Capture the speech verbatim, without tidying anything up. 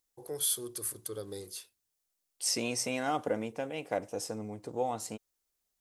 eu consulto futuramente. Sim, sim, não, pra mim também, cara, tá sendo muito bom, assim.